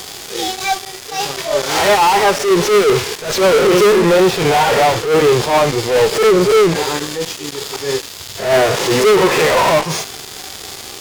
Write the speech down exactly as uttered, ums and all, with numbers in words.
Yeah, I have seen two. That's right. We didn't mention that about a billion times as well. Two, two. I mentioned it a bit. Yeah, so you took it off.